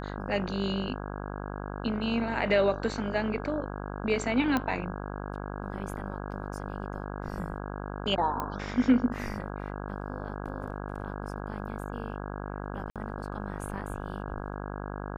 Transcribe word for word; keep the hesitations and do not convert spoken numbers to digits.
lagi inilah ada waktu senggang gitu, biasanya ngapain? Menghabiskan waktu maksudnya gitu. Iya. aku aku aku sukanya sih belakangan aku suka masak sih.